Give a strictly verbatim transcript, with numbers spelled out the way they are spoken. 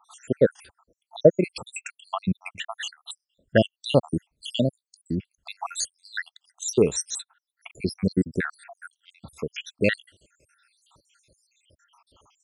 Fourth, already defined contractions that some cannot do unless exists is moved therefore in the first way.